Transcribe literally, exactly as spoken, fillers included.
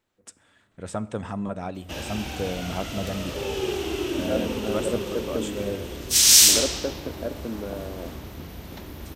رسمت محمد علي، رسمت مهاتما جاندي. لا آه، كنت انا برسم جربت خطوط ال- ال- جربت أرس- ارسم